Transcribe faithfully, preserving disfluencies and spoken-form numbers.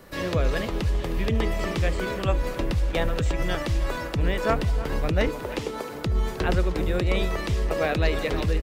भयो भने विभिन्न किसिमका सिक्नुलक ज्ञानहरू सिक्न हुनेछ भन्दै आजको भिडियो यही तपाईहरुलाई देखाउँदै